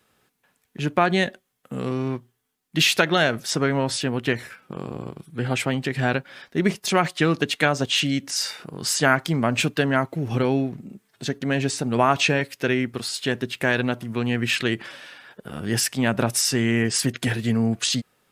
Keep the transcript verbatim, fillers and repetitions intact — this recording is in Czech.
Každopádně, když takhle se bavíme vlastně o těch vyhlašování těch her, teď bych třeba chtěl teďka začít s nějakým one-shotem, nějakou hrou. Řekněme, že jsem nováček, který prostě teďka jeden na té vlně vyšli Jeskyně a draci, Svitky hrdinů, Pří